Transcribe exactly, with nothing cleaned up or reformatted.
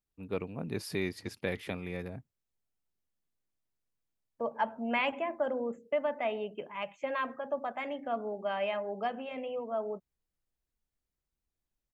करूंगा जिससे इस चीज़ पे एक्शन लिया जाए। तो अब मैं क्या करूँ उस पे बताइए, कि एक्शन आपका तो पता नहीं कब होगा, या होगा भी या नहीं होगा वो।